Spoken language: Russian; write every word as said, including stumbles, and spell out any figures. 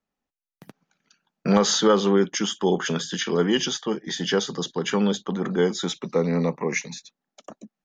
Нас связывает чувство общности человечества, и сейчас эта сплоченность подвергается испытанию на прочность.